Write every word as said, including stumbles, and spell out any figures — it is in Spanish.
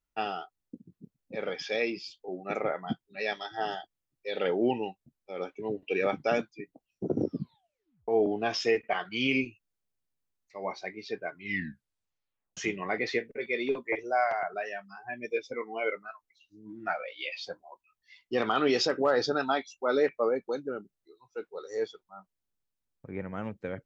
R seis o una, una Yamaha R uno, la verdad es que me gustaría bastante, o una Z mil, Kawasaki Z mil, sino la que siempre he querido, que es la, la Yamaha M T cero nueve, hermano, que es una belleza, moto. Y hermano, ¿y esa, esa N M A X cuál es? Para ver, cuénteme, yo no sé cuál es eso, hermano. Oye, hermano, usted va,